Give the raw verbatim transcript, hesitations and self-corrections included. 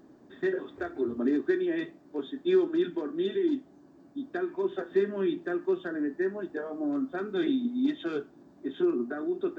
cero obstáculos. María Eugenia es positivo mil por mil y, y tal cosa hacemos y tal cosa le metemos y ya vamos avanzando y, y eso, eso da gusto